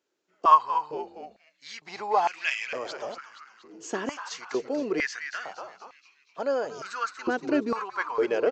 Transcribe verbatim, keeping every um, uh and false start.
अहो यी बिरुवाहरूलाई हेर्नुहोस् त साह्रै छिटो पो उम्रिएछ नि त। अन हिजो अस्ति मात्र बिउ रोपेको होइन र?